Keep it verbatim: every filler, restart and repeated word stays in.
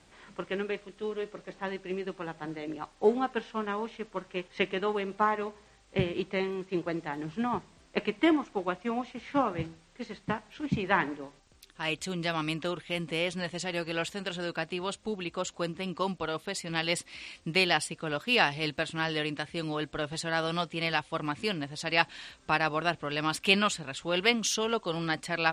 porque non ve futuro e porque está deprimido pola pandemia. Ou unha persona hoxe porque se quedou en paro eh, e ten cincuenta anos. Non, é que temos poboación hoxe xoven que se está suicidando. Ha hecho un llamamiento urgente. Es necesario que los centros educativos públicos cuenten con profesionales de la psicología. El personal de orientación o el profesorado no tiene la formación necesaria para abordar problemas que no se resuelven solo con una charla